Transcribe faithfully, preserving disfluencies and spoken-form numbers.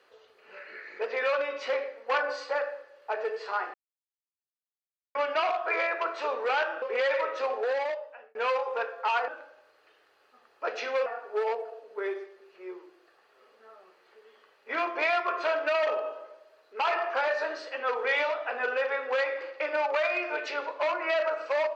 That he'll only take one step at a time. You will not be able to run, be able to walk and know that I, but you will walk with you. You'll be able to know my presence in a real and a living way, in a way that you've only ever thought